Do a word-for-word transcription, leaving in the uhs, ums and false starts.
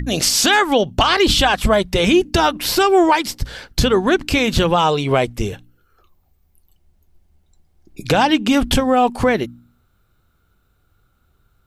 Several body shots right there. He dug several rights to the ribcage of Ali right there. Got to give Terrell credit.